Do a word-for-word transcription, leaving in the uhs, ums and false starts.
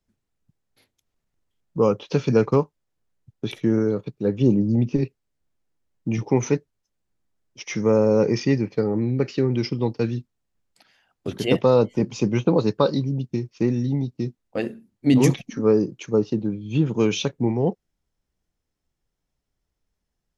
Bah, tout à fait d'accord, parce que en fait, la vie, elle est limitée. Du coup, en fait, tu vas essayer de faire un maximum de choses dans ta vie, parce que Ok. t'as pas, t'es- c'est justement, c'est pas illimité, c'est limité. Ouais. Mais du coup, Donc, tu vas, tu vas essayer de vivre chaque moment